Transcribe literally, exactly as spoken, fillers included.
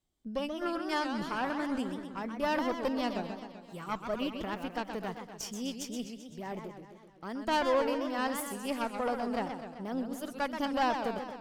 ಬೆಂಗಳೂರಿನ್ಯಾಗ ಭಾಳ ಮಂದಿ ಅಡ್ಡಾಡ ಹೊತ್ತನ್ಯಾಗ ಯಾ ಪರಿ ಟ್ರಾಫಿಕ್ ಆಗ್ತದ, ಛೀ ಛೀ ಬ್ಯಾಡ್ದು ಅಂತ ರೋಡಿನ ಮ್ಯಾಲ ಸಿಗಿ ಹಾಕೊಳ್ಳೋದಂದ್ರ ನಂಗ್ ಉಸಿರು ಕಟ್ಟಂಗ ಆಗ್ತದ.